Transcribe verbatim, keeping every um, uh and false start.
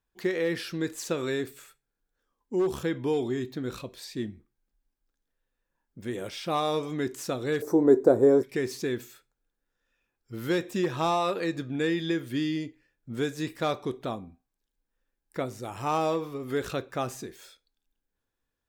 כאש מצרף וכבורית מחפשים. וישב מצרף ומטהר כסף, וטיהר את בני לוי וזיקק אותם, כזהב וככסף.